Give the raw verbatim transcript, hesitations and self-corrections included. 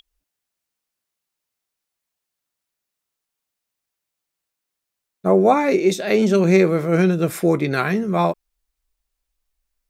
Now why is Angel here with one hundred forty-nine while